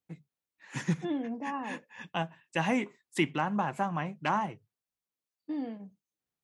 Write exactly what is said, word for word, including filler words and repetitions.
อืมได้ อ่ะจะให้สิบล้านบาทสร้างไหมได้ อืม